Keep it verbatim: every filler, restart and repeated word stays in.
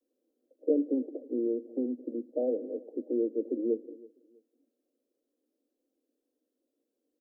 Sentence clear seemed to be falling as quickly as if it was